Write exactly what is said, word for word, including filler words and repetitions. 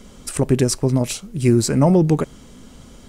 floppy disk will not use a normal book.